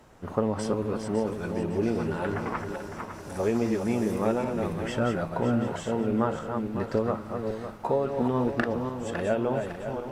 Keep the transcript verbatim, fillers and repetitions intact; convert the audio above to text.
לכל המחשבות העצמות והבלבולים הנ"ל, דברים עליונים למעלה, בקדושה והכל נחשב למעלה, לטובה. כל תנועה ותנועה שהיה לו